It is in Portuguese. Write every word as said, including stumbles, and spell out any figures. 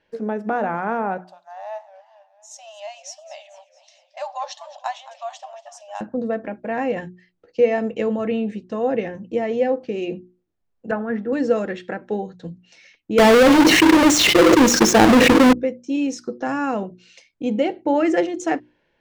mais barato, né? Sim, é isso mesmo. Eu gosto a gente gosta muito, assim, a quando vai pra praia, porque a eu moro em Vitória, e aí é o quê? Dá umas duas horas pra Porto. E aí a gente fica nesses petiscos, sabe? Fica no petisco, tal, e depois a gente sai